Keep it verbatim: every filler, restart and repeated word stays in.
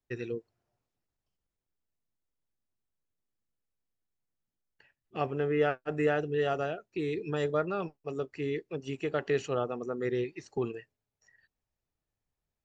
थे लोग। आपने भी याद दिया है तो मुझे याद आया कि मैं एक बार ना मतलब कि जीके का टेस्ट हो रहा था मतलब मेरे स्कूल में।